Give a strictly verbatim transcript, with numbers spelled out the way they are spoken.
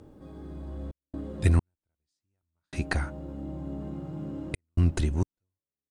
en una travesía mágica, en un tributo